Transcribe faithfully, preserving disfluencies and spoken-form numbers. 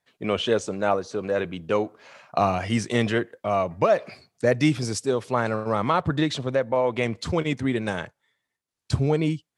you know, share some knowledge to him. That'd be dope. Uh, he's injured, uh, but that defense is still flying around. My prediction for that ball game, twenty-three to nine. twenty